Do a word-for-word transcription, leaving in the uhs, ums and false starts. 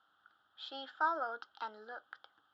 She followed and looked.